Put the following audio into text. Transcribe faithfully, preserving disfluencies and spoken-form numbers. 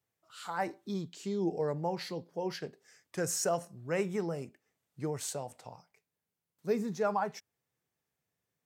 high E Q or emotional quotient to self-regulate your self-talk. Ladies and gentlemen, I